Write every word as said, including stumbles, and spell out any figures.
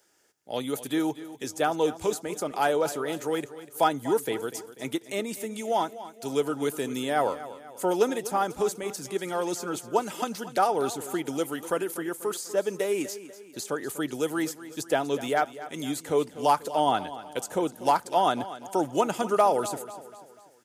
All you have to do is download Postmates on iOS or Android, find your favorites, and get anything you want delivered within the hour. For a limited time, Postmates is giving our listeners one hundred dollars of free delivery credit for your first seven days. To start your free deliveries, just download the app and use code LOCKEDON. That's code LOCKEDON for one hundred dollars of